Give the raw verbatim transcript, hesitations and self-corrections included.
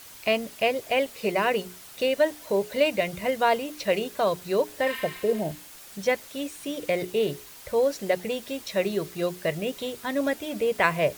N L L खिलाड़ी केवल खोखले डंठल वाली छड़ी का उपयोग कर सकते हैं, जबकि सी एल ए ठोस लकड़ी की छड़ी उपयोग करने की अनुमति देता है।